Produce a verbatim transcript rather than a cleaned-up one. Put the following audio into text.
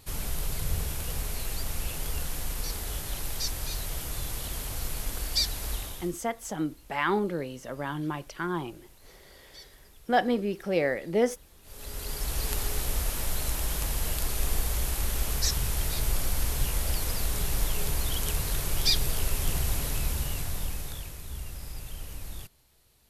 And set some boundaries around my time. Let me be clear, this